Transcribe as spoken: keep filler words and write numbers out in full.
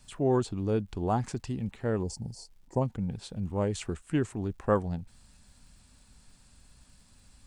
These wars had led to laxity and carelessness. Drunkenness and vice were fearfully prevalent.